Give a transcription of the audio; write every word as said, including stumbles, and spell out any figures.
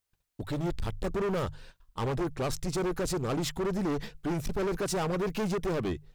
ওকে নিয়ে ঠাট্টা করো না। আমাদের ক্লাস টিচারের কাছে নালিশ করে দিলে প্রিন্সিপালের কাছে আমাদেরকেই যেতে হবে।